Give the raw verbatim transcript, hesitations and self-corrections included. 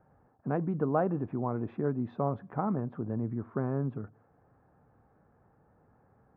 And I'd be delighted if you wanted to share these songs and comments with any of your friends or